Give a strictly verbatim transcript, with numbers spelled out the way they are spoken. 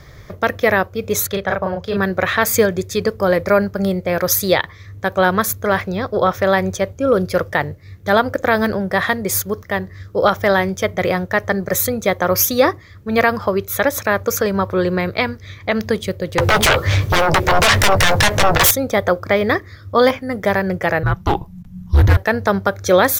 Parkir rapi di sekitar pemukiman berhasil diciduk oleh drone pengintai Rusia. Tak lama setelahnya, U A V Lancet diluncurkan. Dalam keterangan unggahan disebutkan, U A V Lancet dari Angkatan Bersenjata Rusia menyerang howitzer seratus lima puluh lima milimeter M tujuh tujuh tujuh yang ditambahkan ke Angkatan Bersenjata Ukraina oleh negara-negara NATO. Ledakan tampak jelas